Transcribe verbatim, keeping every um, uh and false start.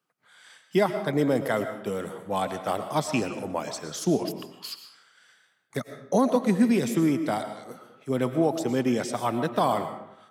Ja nimen käyttöön vaaditaan asianomaisen suostumus. Ja on toki hyviä syitä, joiden vuoksi mediassa annetaan